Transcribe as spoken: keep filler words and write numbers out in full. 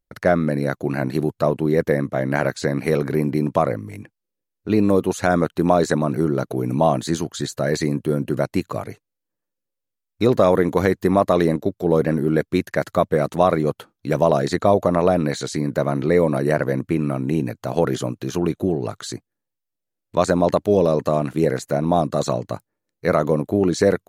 kämmeniä, kun hän hivuttautui eteenpäin nähdäkseen Helgrindin paremmin. Linnoitus hämötti maiseman yllä kuin maan sisuksista esiin työntyvä tikari. Ilta-aurinko heitti matalien kukkuloiden ylle pitkät kapeat varjot ja valaisi kaukana lännessä siintävän Leonajärven pinnan niin, että horisontti suli kullaksi. Vasemmalta puoleltaan, vierestään maan tasalta, Eragon kuuli serkku